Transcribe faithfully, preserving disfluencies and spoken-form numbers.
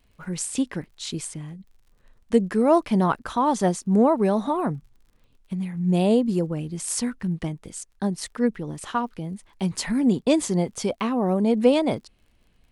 "Her secret," she said. "The girl cannot cause us more real harm. And there may be a way to circumvent this unscrupulous Hopkins and turn the incident to our own advantage."